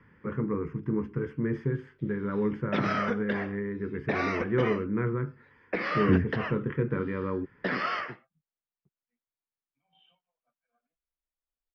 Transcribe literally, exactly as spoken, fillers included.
por ejemplo, los últimos tres meses de la bolsa de, yo que sé, de Nueva York o del Nasdaq, pues esa estrategia te habría dado